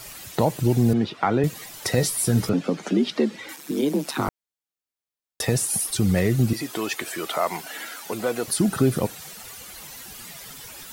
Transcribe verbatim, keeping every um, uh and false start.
Dort wurden nämlich alle Testzentren verpflichtet, jeden Tag Tests zu melden, die sie durchgeführt haben. Und weil wir Zugriff auf